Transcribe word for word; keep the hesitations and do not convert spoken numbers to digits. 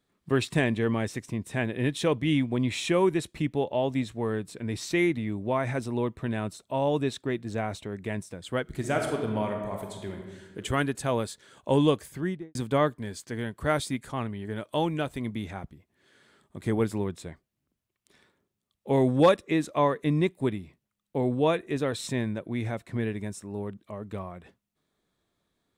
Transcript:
Verse ten, Jeremiah sixteen ten, and it shall be when you show this people all these words and they say to you, why has the Lord pronounced all this great disaster against us, right? Because that's what the modern prophets are doing. They're trying to tell us, oh, look, three days of darkness, they're going to crash the economy. You're going to own nothing and be happy. Okay, what does the Lord say? Or what is our iniquity? Or what is our sin that we have committed against the Lord our God?